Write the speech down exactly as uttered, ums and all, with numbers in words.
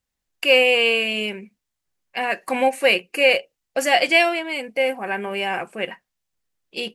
que, ah, ¿cómo fue? Que, o sea, ella obviamente dejó a la novia afuera y